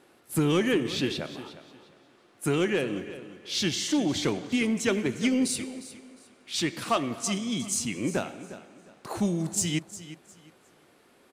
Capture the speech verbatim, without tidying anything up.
责任是什么？责任是戍守边疆的英雄，是抗击疫情的突击。